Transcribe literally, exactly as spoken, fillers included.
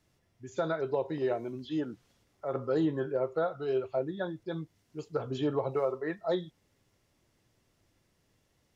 بسنه اضافيه، يعني من جيل أربعين الاعفاء حاليا يتم يصبح بجيل واحد وأربعين، اي